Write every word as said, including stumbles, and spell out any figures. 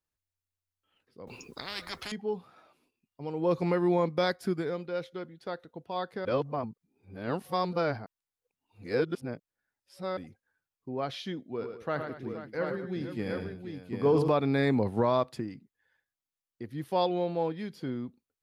So, all right, good people. I want to welcome everyone back to the M W Tactical Podcast. Who I shoot with practically every weekend, who goes by the name of Rob T. If you follow him on YouTube,